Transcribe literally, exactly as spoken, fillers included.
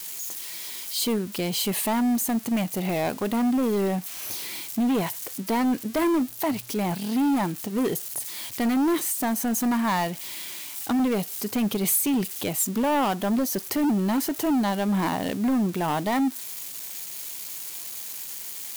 tjugo till tjugofem centimeter hög. Och den blir ju, ni vet, den, den är verkligen rent vit. Den är nästan som såna här, om du vet, du tänker i silkesblad. De blir så tunna, så tunna de här blombladen.